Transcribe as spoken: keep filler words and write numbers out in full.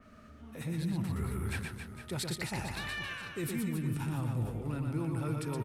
He's not rude, just a cat. If you win Powerball and build hotel